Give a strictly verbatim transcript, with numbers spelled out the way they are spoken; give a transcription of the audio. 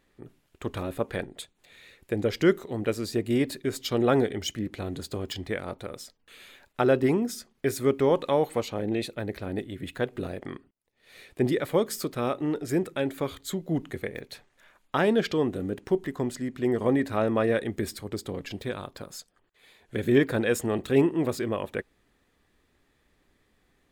total verpennt. Denn das Stück, um das es hier geht, ist schon lange im Spielplan des Deutschen Theaters. Allerdings, es wird dort auch wahrscheinlich eine kleine Ewigkeit bleiben. Denn die Erfolgszutaten sind einfach zu gut gewählt. Eine Stunde mit Publikumsliebling Ronny Thalmayr im Bistro des Deutschen Theaters. Wer will, kann essen und trinken, was immer auf der